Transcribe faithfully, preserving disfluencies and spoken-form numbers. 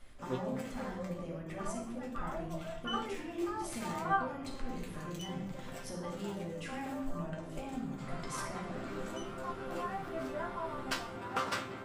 All the time that they were dressing for the party, they were trying to decide what to put for the men, so that neither the tramp nor the family could discover.